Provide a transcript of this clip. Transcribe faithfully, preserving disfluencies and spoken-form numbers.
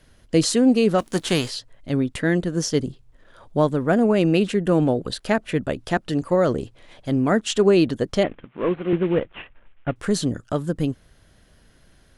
They soon gave up the chase and returned to the city, while the runaway major domo was captured by Captain Coralie and marched away to the tent of Rosalie the Witch, a prisoner of the Pink.